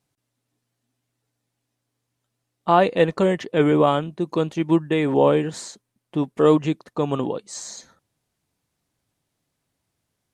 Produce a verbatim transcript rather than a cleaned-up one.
I encourage everyone to contribute their voice to Project Common Voice.